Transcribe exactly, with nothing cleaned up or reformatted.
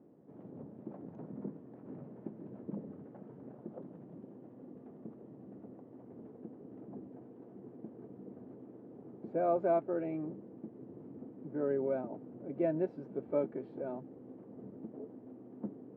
Cell's operating very well. Again, this is the focus cell.